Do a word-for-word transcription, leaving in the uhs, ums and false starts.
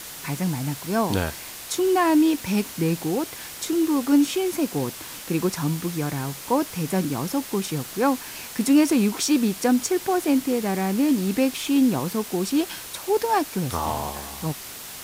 가장 많았고요. 네. 충남이 백사 곳, 충북은 오십삼 곳, 그리고 전북 열아홉 곳, 대전 여섯 곳이었고요. 그중에서 육십이 점 칠 퍼센트에 달하는 이백오십육 곳이 초등학교였어요. 아.